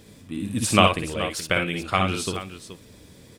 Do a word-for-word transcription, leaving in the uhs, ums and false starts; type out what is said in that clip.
it's nothing like spending hundreds of